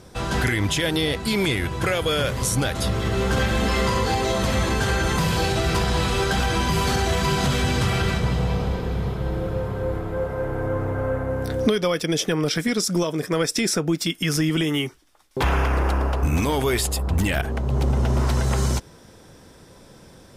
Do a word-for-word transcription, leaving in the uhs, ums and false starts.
Крымчане имеют право знать. Ну и давайте начнем наш эфир с главных новостей, событий и заявлений. Новость дня.